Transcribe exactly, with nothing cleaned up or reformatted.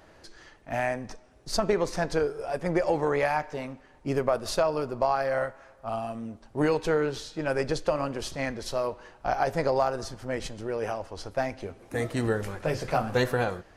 And some people tend to, I think they're overreacting, either by the seller, the buyer, um, realtors, you know, they just don't understand it. So I, I think a lot of this information is really helpful. So thank you. Thank you very much. Thanks for coming. Thanks for having me.